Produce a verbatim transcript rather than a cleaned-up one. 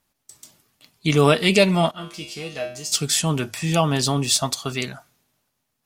Il aurait également impliqué la destruction de plusieurs maisons du centre-ville.